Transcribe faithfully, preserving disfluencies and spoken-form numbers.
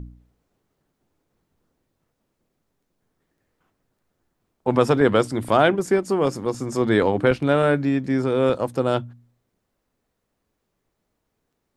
Und was hat dir am besten gefallen bis jetzt so? Was, was sind so die europäischen Länder, die, die so, äh, auf deiner...